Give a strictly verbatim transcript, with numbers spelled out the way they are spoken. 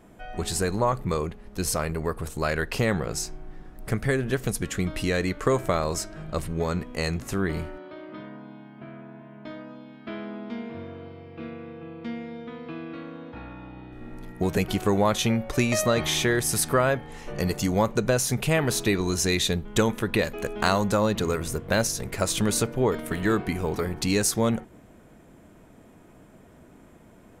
which is a lock mode designed to work with lighter cameras. Compare the difference between P I D profiles of one and three. Well, thank you for watching. Please like, share, subscribe, and if you want the best in camera stabilization, don't forget that Owl Dolly delivers the best in customer support for your Beholder D S one